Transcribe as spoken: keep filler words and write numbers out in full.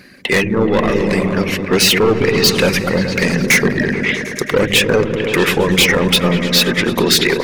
Daniel Wilding of Bristol-based death grip band Trigger, the Bloodshed performs drums on surgical steel.